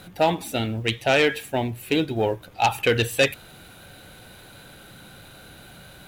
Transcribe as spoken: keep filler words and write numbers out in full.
Thompson retired from fieldwork after the second.